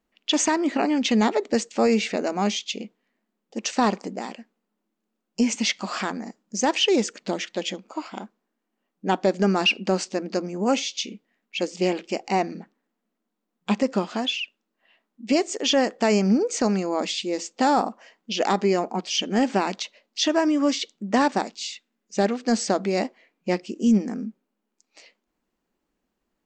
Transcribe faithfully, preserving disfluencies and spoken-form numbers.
Czasami chronią cię nawet bez twojej świadomości. To czwarty dar. Jesteś kochany. Zawsze jest ktoś, kto cię kocha. Na pewno masz dostęp do miłości przez wielkie M. A ty kochasz? Wiedz, że tajemnicą miłości jest to, że aby ją otrzymywać, trzeba miłość dawać, zarówno sobie, jak i innym.